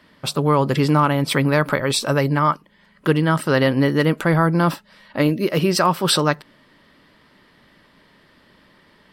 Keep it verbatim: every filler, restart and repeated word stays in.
across the world that he's not answering their prayers. Are they not good enough? Or they didn't, they didn't pray hard enough? I mean, he's awful select.